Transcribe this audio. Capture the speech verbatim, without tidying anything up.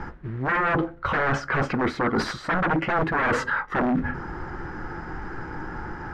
world-class customer service. Somebody came to us from